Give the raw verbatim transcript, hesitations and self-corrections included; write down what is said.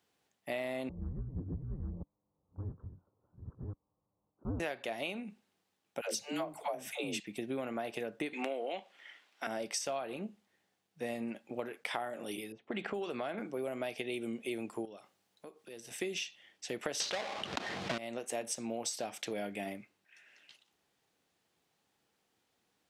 And this is our game, but it's not quite finished because we want to make it a bit more uh, exciting than what it currently is. It's pretty cool at the moment, but we want to make it even even cooler. Oh, there's the fish. So press stop, and let's add some more stuff to our game.